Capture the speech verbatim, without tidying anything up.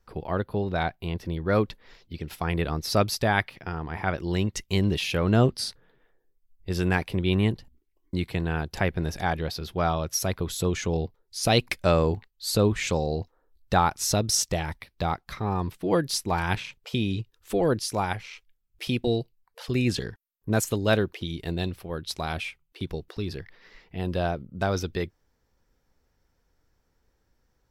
cool article that Antony wrote. You can find it on Substack. Um, I have it linked in the show notes. Isn't that convenient? You can uh, type in this address as well. It's psychosocial, psychosocial dot substack dot com forward slash P forward slash people pleaser. And that's the letter P and then forward slash people pleaser. And uh, that was a big